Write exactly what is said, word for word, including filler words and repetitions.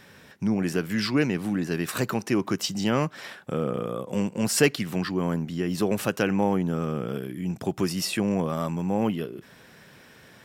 Nous, on les a vus jouer, mais vous les avez fréquentés au quotidien. Euh, on, on sait qu'ils vont jouer en N B A. Ils auront fatalement une, une proposition à un moment. Il y a...